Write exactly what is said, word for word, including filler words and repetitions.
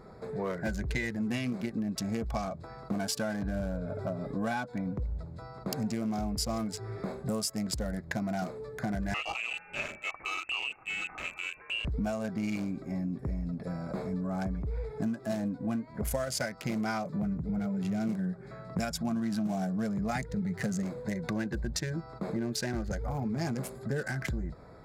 Word. As a kid, and then getting into hip-hop when I started uh, uh, rapping and doing my own songs, those things started coming out kind of now. Melody and and uh, and rhyming, and and when the Pharcyde came out when when I was younger, that's one reason why I really liked them, because they they blended the two. You know what I'm saying? I was like, oh man, they're they're actually